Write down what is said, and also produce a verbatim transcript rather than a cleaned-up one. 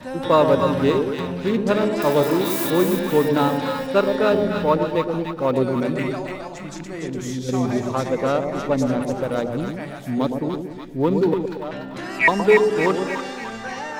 ಉಪಾವತಿಗೆ ಶ್ರೀಧರನ್ ಅವರು ಕೋಯಿಕೋಡ್ನ ಸರ್ಕಾರಿ ಪಾಲಿಟೆಕ್ನಿಕ್ ಕಾಲೇಜಿನಲ್ಲಿ ವಿಭಾಗದ ಉಪನ್ಯಾಸಕರಾಗಿ ಮತ್ತು ಒಂದು ಬಾಂಬೆ ಕೋರ್ಟ್